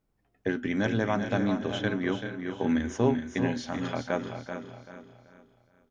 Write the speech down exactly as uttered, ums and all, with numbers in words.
El primer levantamiento serbio comenzó en el Sandžak.